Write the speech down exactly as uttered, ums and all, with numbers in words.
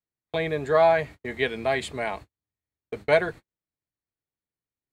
clean and dry, you'll get a nice mount. The better